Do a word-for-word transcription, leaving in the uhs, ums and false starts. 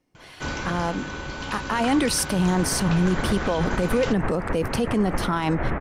Um, I understand so many people, they've written a book, they've taken the time